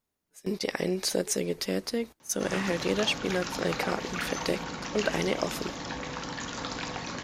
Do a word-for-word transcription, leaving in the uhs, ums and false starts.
Sind die Einsätze getätigt, so erhält jeder Spieler zwei Karten verdeckt und eine offen.